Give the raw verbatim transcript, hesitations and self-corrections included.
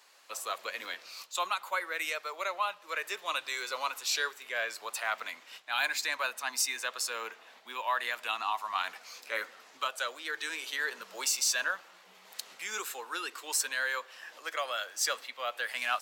stuff. But anyway, so I'm not quite ready yet, but what I want, what I did want to do is I wanted to share with you guys what's happening. Now, I understand by the time you see this episode, we will already have done OfferMind, okay? But uh, we are doing it here in the Boise Center. Beautiful, really cool scenario. Look at all the, see all the people out there hanging out.